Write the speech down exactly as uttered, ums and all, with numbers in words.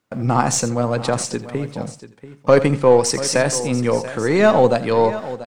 nice and well-adjusted people, hoping for success in your career or that your